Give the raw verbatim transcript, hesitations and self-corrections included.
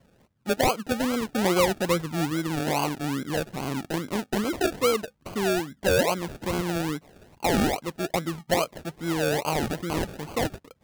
without giving anything away for those of you reading along in real time, I'm, I'm, I'm interested to go on this journey of, of these books with you, uh, with my sister.